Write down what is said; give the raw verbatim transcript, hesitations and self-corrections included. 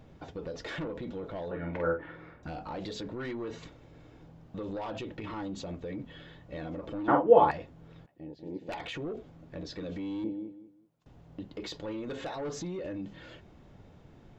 but that's kind of what people are calling them, where uh, I disagree with the logic behind something, and I'm going to point out why. And it's going to be factual, and it's going to be explaining the fallacy and